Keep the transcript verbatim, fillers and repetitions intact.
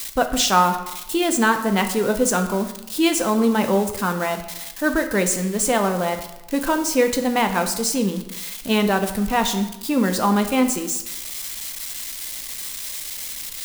But pshaw, he is not the nephew of his uncle, he is only my old comrade, Herbert Grayson, the sailor lad, who comes here to the madhouse to see me, and out of compassion humours all my fancies.